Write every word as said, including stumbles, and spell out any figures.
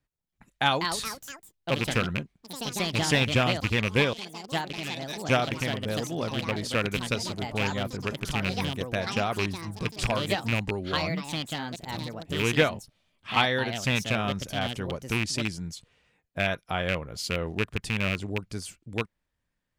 out, out, out of the tournament. tournament. And Saint John's became available. Job became available. Job became available. Everybody started obsessively pointing out that Rick Pitino's going to get that job, or he's the target number one. Hired at Saint John's after what? Here we go. Hired at Saint John's after what? Three seasons at Iona. So Rick Pitino has worked his worked